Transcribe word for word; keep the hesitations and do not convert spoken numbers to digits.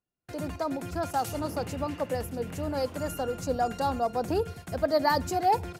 अतिरिक्त मुख्य शासन सचिव प्रेसमिट जून एक सरुछि लॉकडाउन अवधि एपटे राज्य में